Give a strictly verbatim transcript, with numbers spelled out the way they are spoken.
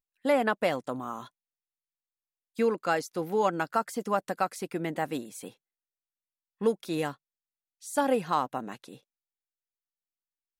Leena Peltomaa. Julkaistu vuonna kaksituhattakaksikymmentäviisi. Lukija Sari Haapamäki.